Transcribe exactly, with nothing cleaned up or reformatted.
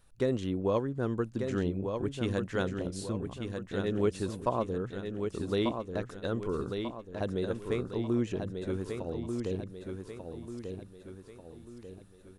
Genji well remembered the Genji dream well which he had dreamt at Sumo, and in which his father, and in which the late ex-emperor, had made a faint allusion to his fallen state.